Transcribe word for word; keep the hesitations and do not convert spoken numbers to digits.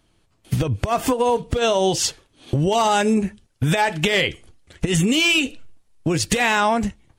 The Buffalo Bills won that game. His knee was down.